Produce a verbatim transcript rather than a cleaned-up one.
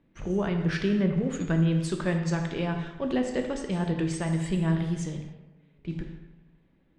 Froh, einen bestehenden Hof übernehmen zu können, sagt er und lässt etwas Erde durch seine Finger rieseln. Die